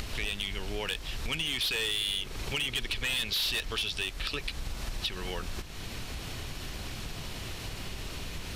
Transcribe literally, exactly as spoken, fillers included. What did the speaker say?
Okay, and you reward it. When do you say, when do you give the command sit versus the click to reward?